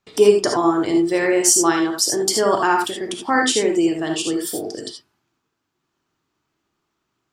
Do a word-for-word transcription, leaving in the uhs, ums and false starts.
gigged on in various lineups until after her departure they eventually folded.